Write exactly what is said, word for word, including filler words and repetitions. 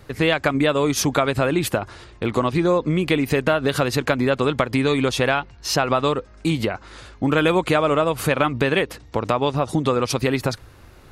ha cambiado hoy su cabeza de lista. El conocido Miquel Iceta deja de ser candidato del partido y lo será Salvador Illa. Un relevo que ha valorado Ferran Pedret, portavoz adjunto de los socialistas